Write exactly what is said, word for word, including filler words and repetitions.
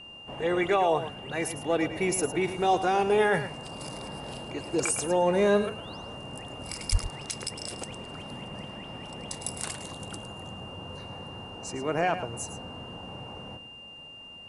There we go. Nice bloody piece of beef melt on there. Get this thrown in. See what happens.